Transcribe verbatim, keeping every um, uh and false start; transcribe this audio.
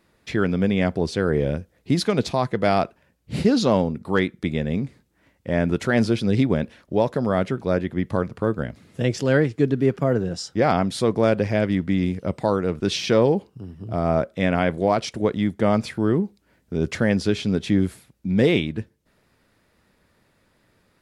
here in the Minneapolis area. He's going to talk about his own great beginning and the transition that he went. Welcome, Roger. Glad you could be part of the program. Thanks, Larry. Good to be a part of this. Yeah, I'm so glad to have you be a part of this show. Mm-hmm. Uh, and I've watched what you've gone through, the transition that you've made.